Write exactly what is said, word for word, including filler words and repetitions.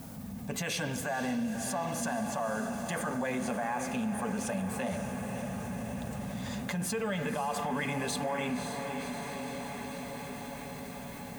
Petitions that in some sense are different ways of asking for the same thing. Considering the gospel reading this morning,